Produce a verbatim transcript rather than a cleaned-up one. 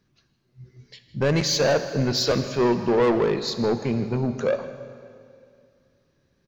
Then he sat in the sun-filled doorway smoking the hookah.